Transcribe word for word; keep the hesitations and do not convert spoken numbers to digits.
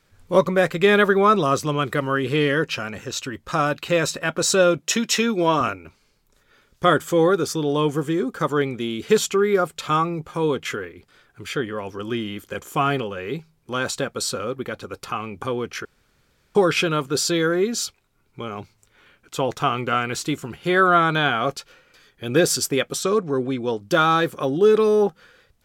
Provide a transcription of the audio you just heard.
Welcome back again, everyone. Laszlo Montgomery here, China History Podcast, episode two twenty-one. Part four, this little overview covering the history of Tang poetry. I'm sure you're all relieved that finally, last episode, we got to the Tang poetry portion of the series. Well, it's all Tang Dynasty from here on out. And this is the episode where we will dive a little